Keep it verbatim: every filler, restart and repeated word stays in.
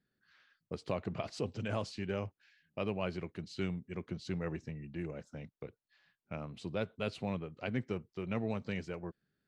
let's talk about something else, you know, otherwise it'll consume, it'll consume everything you do, I think. But um, so that, that's one of the, I think the, the number one thing is that we're